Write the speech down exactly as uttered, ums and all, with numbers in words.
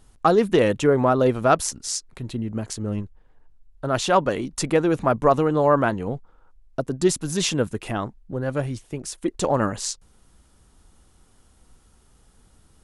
"I lived there during my leave of absence," continued Maximilian, "and I shall be, together with my brother-in-law Emmanuel, at the disposition of the Count whenever he thinks fit to honour us."